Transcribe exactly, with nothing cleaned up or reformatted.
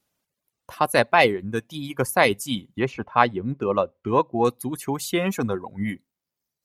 他在拜仁的第一个赛季也使他赢得了德国足球先生的荣誉。